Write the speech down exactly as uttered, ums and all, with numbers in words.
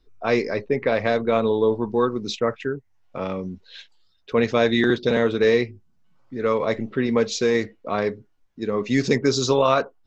I, I think I have gone a little overboard with the structure. Um, twenty-five years, ten hours a day. You know, I can pretty much say, I, you know, if you think this is a lot,